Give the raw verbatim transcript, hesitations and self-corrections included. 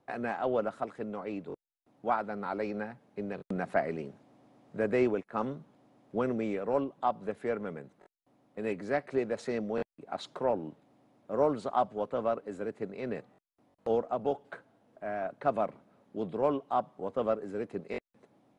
أنا أول خلق نعيده وعدا علينا إن كنا فاعلين. The day will come when we roll up the firmament in exactly the same way a scroll rolls up whatever is written in it, or a book uh, cover would roll up whatever is written in it.